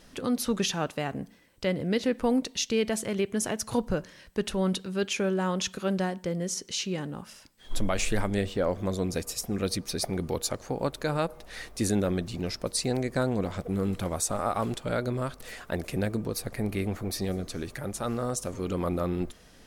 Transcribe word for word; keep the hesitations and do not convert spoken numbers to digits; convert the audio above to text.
und zugeschaut werden. Denn im Mittelpunkt stehe das Erlebnis als Gruppe, betont Virtual Lounge-Gründer Dennis Schianow. Zum Beispiel haben wir hier auch mal so einen sechzigsten oder siebzigsten Geburtstag vor Ort gehabt. Die sind dann mit Dino spazieren gegangen oder hatten ein Unterwasserabenteuer gemacht. Ein Kindergeburtstag hingegen funktioniert natürlich ganz anders. Da würde man dann